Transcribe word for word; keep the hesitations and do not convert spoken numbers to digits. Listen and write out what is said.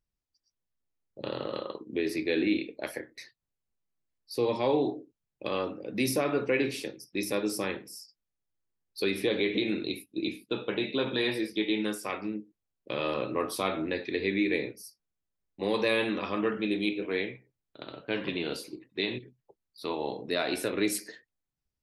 uh, basically affect. So how uh, these are the predictions, these are the signs. So if you are getting, if if the particular place is getting a sudden, uh, not sudden, actually heavy rains, more than one hundred millimeter rain uh, continuously, then so there is a risk